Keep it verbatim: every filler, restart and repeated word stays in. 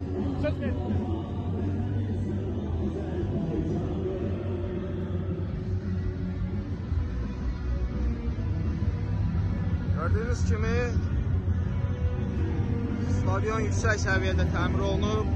Gördüyünüz kimi stadion yüksək səviyyədə təmir olunub.